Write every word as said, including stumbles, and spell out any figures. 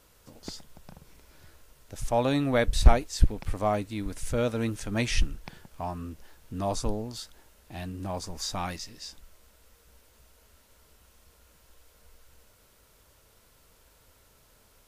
The following websites will provide you with further information on nozzles and nozzle sizes.